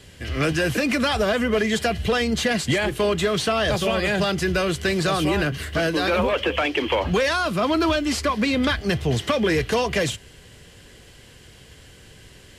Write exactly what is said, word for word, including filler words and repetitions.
Think of that, though. Everybody just had plain chests yeah. before Josiah. That's right, yeah. planting those things That's on, right. you know. Uh, We've got a lot to thank him for. We have. I wonder when they stopped being Mac nipples. Probably a court case.